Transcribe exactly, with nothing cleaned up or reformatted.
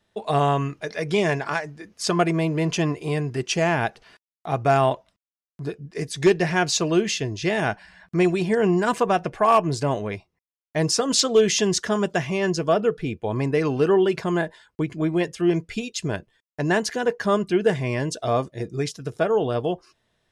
Um, again, I, somebody made mention in the chat about the, it's good to have solutions. Yeah. I mean, we hear enough about the problems, don't we? And some solutions come at the hands of other people. I mean, they literally come at, we, we went through impeachment, and that's got to come through the hands of, at least at the federal level,